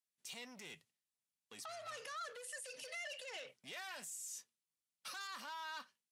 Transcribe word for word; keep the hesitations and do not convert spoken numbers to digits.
tended. Oh my God, this is in Connecticut! Yes! Ha ha!